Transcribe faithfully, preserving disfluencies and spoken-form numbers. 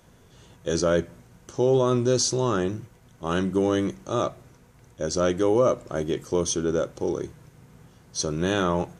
As I pull on this line, I'm going up. As I go up, I get closer to that pulley. So now